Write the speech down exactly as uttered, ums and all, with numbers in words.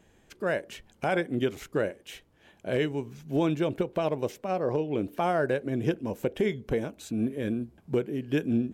Scratch. I didn't get a scratch. I was, one jumped up out of a spider hole and fired at me and hit my fatigue pants, and, and but it didn't